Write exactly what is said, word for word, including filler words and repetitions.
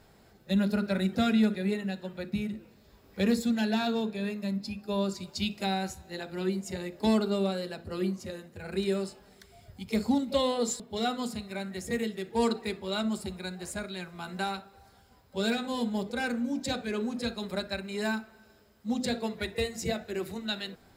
de nuestro territorio que vienen a competir, pero es un halago que vengan chicos y chicas de la provincia de Córdoba, de la provincia de Entre Ríos, y que juntos podamos engrandecer el deporte, podamos engrandecer la hermandad, podamos mostrar mucha, pero mucha confraternidad, mucha competencia, pero fundamental.